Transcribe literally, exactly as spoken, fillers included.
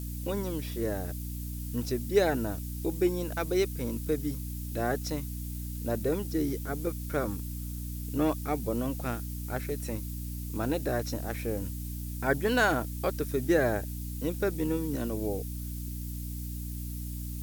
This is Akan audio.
wonyim hwea nche bia na obenyin abaye penpa bi daache na damje yi abepram no abono nkwa ahwete mane daache ahwere adwena otofa bia impa binum nya no wo